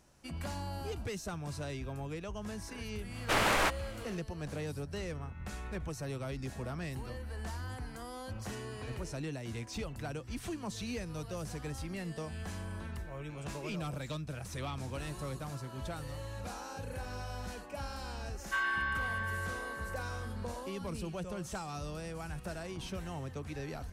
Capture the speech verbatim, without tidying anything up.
Y empezamos ahí, como que lo convencí. Él después me traía otro tema. Después salió Cabildo y Juramento. Después salió La Dirección, claro. Y fuimos siguiendo todo ese crecimiento. Un poco y nos recontra cebamos con esto que estamos escuchando. Y por supuesto el sábado eh, van a estar ahí. Yo no, me tengo que ir de viaje.